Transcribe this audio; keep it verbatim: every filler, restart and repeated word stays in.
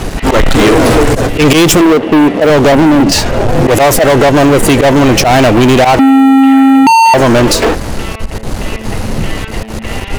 Right to you. Engagement with the federal government, with our federal government, with the government of China. We need our government